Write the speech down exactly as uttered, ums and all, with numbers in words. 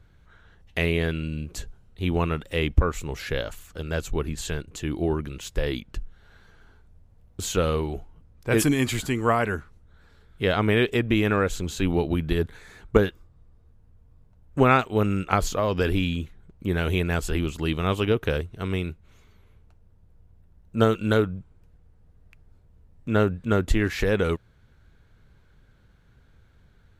and he wanted a personal chef, and that's what he sent to Oregon State. So that's it, an interesting rider. Yeah, I mean, it, it'd be interesting to see what we did. But when I when I saw that he, you know, he announced that he was leaving, I was like, okay. I mean, no, no, no, no tears shed over.